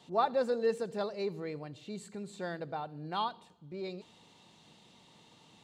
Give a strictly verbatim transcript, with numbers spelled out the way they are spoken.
What does Alyssa tell Avery when she's concerned about not being